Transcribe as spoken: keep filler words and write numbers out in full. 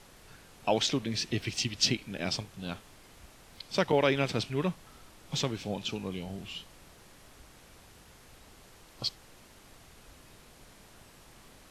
afslutningseffektiviteten er, som den er. Så går der enoghalvtreds minutter, og så er vi foran to nul i Aarhus.